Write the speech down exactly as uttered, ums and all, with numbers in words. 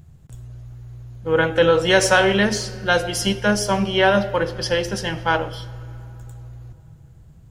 Durante los días hábiles, las visitas son guiadas por especialistas en faros.